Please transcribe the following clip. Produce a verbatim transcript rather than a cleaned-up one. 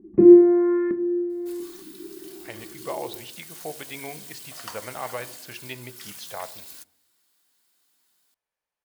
Eine überaus wichtige Vorbedingung ist die Zusammenarbeit zwischen den Mitgliedstaaten.